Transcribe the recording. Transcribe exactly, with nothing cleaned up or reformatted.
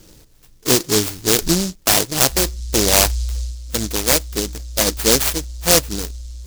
It was written by Robert Bloch and directed by Joseph Pevney.